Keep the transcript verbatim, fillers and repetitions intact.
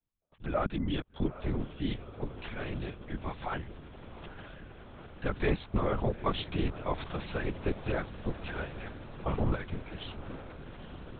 Wladimir Putin die Ukraine überfallen. Der Westen Europas steht auf der Seite der Ukraine. Warum eigentlich?